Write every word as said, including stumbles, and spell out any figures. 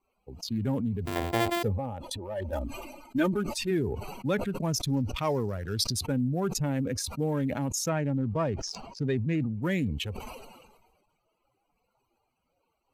so you don't need to be a savant to ride them. Number two, Lectric wants to empower riders to spend more time exploring outside on their bikes, so they've made range a